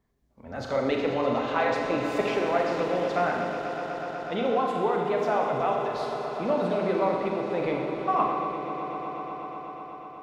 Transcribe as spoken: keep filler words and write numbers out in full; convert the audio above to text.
I mean, that's got to make him one of the highest paid fiction writers of all time. And you know, once word gets out about this, you know there's going to be a lot of people thinking, huh,